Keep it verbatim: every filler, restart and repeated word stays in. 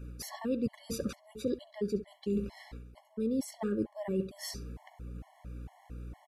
high degrees of financial intelligibility in many Slavic varieties.